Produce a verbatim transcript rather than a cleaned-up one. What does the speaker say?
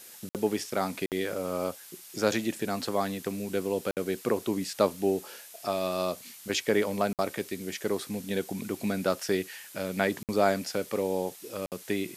webové stránky, zařídit financování tomu developerovi pro tu výstavbu, veškerý online marketing, veškerou smluvní dokumentaci, najít mu zájemce pro ty